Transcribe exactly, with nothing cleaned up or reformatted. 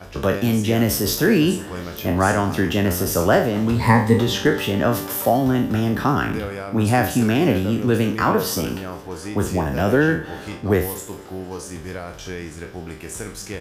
But in Genesis three, and right on through Genesis eleven, we have the description of fallen mankind. We have humanity living out of sync with one another, with